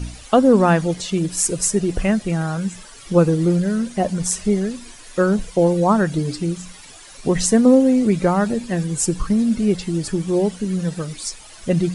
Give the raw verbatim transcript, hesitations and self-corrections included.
Other rival chiefs of city pantheons, whether lunar, atmospheric, earth, or water deities, were similarly regarded as the supreme deities who ruled the universe and